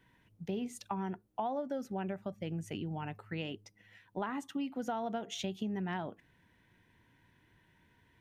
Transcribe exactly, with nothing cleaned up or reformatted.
based on all of those wonderful things that you want to create. Last week was all about shaking them out.